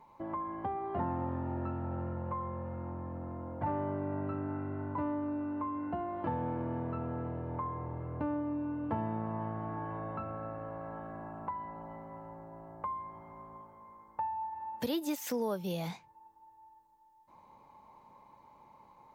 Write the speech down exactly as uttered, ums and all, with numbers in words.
Предисловие.